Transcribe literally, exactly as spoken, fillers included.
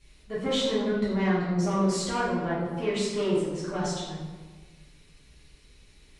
The fisherman looked around and was almost startled by the fierce gaze of his questioner.